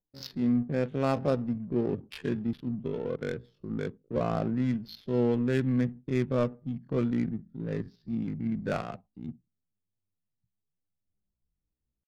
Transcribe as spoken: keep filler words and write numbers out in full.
Si imperlava di gocce di sudore sulle quali il sole metteva piccoli riflessi iridati.